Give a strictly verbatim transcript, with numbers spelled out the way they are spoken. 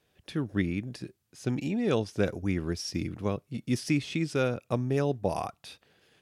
to read some emails that we received. Well, you, you see, she's a, a mail bot.